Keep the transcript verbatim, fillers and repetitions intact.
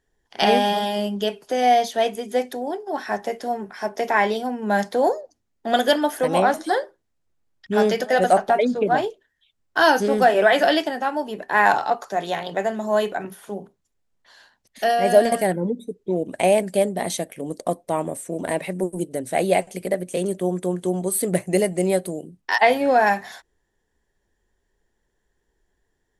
آه جبت شوية زيت زيتون وحطيتهم، حطيت عليهم توم ومن غير مفرومه تمام. اصلا. امم حطيته كده بس قطعته متقطعين كده. صغير. اه امم صغير، وعايزه اقولك ان طعمه بيبقى اكتر يعني بدل ما هو يبقى مفروم. عايزه اقول لك آه انا بموت في الثوم ايا كان بقى شكله متقطع مفهوم، انا بحبه جدا في اي اكل كده بتلاقيني توم توم توم، بصي مبهدله الدنيا توم. ايوه.